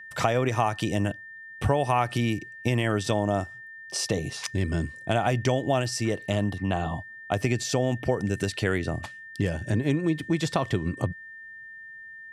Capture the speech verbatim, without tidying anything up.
Coyote hockey and pro hockey in Arizona stays. Amen. And I don't want to see it end now. I think it's so important that this carries on. Yeah, and, and we we just talked to